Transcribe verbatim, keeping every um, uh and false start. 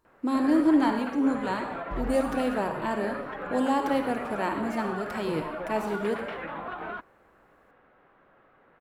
मानो होननानै बुङोब्ला उबेर ड्राइभार आरो अला ड्राइभारफोरा मोजांबो थायो, गाज्रिबो